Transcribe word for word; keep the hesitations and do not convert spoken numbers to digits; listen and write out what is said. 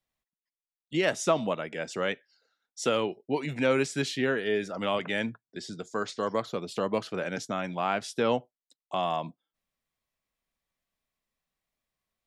Yeah, somewhat, I guess, right? So what we've noticed this year is, I mean, again, this is the first Starbucks, so the Starbucks for the N S nine Live still. Um,